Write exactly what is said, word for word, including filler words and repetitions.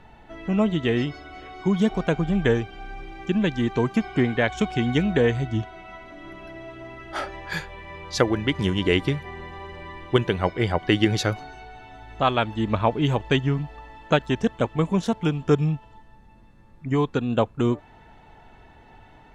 Nó nói như vậy, khứu giác của ta có vấn đề. Chính là vì tổ chức truyền đạt xuất hiện vấn đề hay gì? Sao huynh biết nhiều như vậy chứ? Huynh từng học y học Tây Dương hay sao? Ta làm gì mà học y học Tây Dương? Ta chỉ thích đọc mấy cuốn sách linh tinh, vô tình đọc được.